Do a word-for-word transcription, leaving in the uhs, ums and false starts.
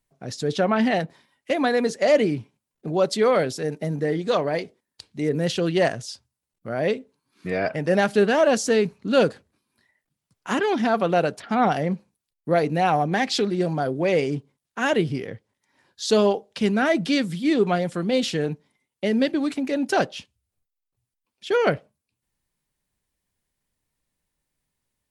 I stretch out my hand. Hey, my name is Eddie. What's yours? And, and there you go, right? The initial yes, right? Yeah. And then after that, I say, look, I don't have a lot of time right now. I'm actually on my way out of here. So can I give you my information and maybe we can get in touch? Sure.